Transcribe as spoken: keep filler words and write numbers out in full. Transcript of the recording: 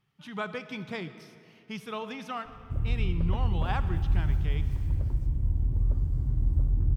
you by baking cakes. He said, oh, these aren't any normal, average kind of cake.